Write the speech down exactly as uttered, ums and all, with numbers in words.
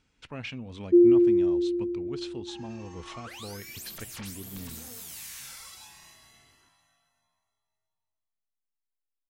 expression was like nothing else but the wistful smile of a fat boy expecting good news.